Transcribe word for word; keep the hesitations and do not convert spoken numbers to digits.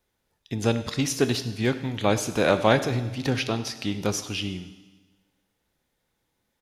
In seinem priesterlichen Wirken leistete er weiterhin Widerstand gegen das Regime.